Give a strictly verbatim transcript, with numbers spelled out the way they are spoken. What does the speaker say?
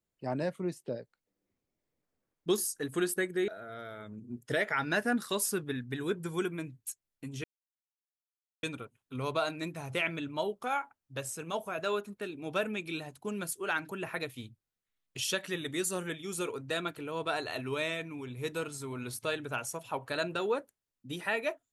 يعني ايه فول ستاك؟ بص، الفول ستاك دي آم، تراك عامه خاص بال- بالويب ديفلوبمنت ان جنرال، اللي هو بقى ان انت هتعمل موقع، بس الموقع دوت انت المبرمج اللي هتكون مسؤول عن كل حاجه فيه. الشكل اللي بيظهر لليوزر قدامك، اللي هو بقى الالوان والهيدرز والستايل بتاع الصفحه والكلام دوت، دي حاجه.